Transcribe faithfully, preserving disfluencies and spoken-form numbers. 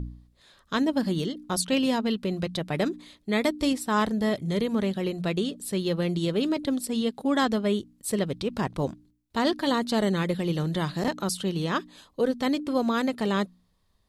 அந்த வகையில் ஆஸ்திரேலியாவில் பின்பற்றப்படும் நடத்தை சார்ந்த நெறிமுறைகளின்படி செய்ய வேண்டியவை மற்றும் செய்யக்கூடாதவை சிலவற்றை பார்ப்போம். பல்கலாச்சார நாடுகளில் ஒன்றாக ஆஸ்திரேலியா ஒரு தனித்துவமான கலா